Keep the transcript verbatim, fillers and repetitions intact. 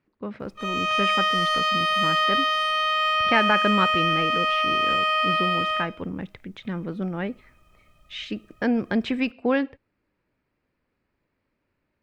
A fost un prilej foarte mișto să ne cunoaștem. Chiar dacă numai prin mail-uri și uh, Zoom-uri, Skype-uri, nu mai știu prin cine am văzut noi. Și în, în Civic Cult